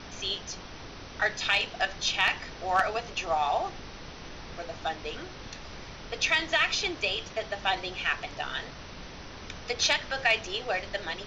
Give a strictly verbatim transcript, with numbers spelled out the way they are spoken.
receipt, our type of check or a withdrawal for the funding, the transaction date that the funding happened on, the checkbook I D, where did the money